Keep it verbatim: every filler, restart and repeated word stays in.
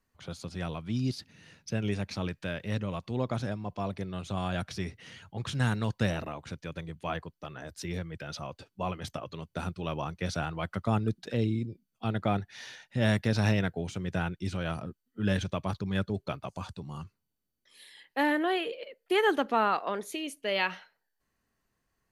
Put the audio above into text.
siellä viisi. Sen lisäksi olitte ehdolla Tulokas Emma-palkinnon saajaksi. Onko nämä noteeraukset jotenkin vaikuttaneet siihen, miten sä oot valmistautunut tähän tulevaan kesään, vaikkakaan nyt ei ainakaan kesä-heinäkuussa mitään isoja yleisötapahtumia tukkaan tapahtumaan? Noi tietyllä tapaa on siistejä